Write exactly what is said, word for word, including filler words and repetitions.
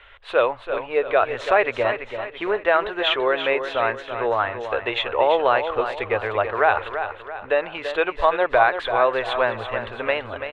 So, when he had got his sight again, he went down to the shore and made signs to the lions that they should all lie close together like a raft. Then he stood upon their backs while they swam with him to the mainland.